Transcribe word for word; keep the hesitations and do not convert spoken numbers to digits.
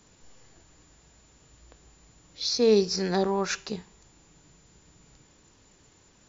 все единорожки